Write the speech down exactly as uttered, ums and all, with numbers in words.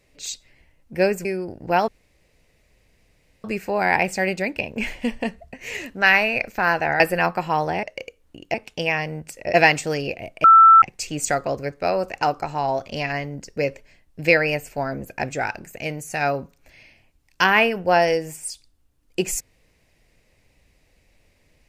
which goes to well before I started drinking. My father was an alcoholic and eventually he struggled with both alcohol and with various forms of drugs. And so I was experiencing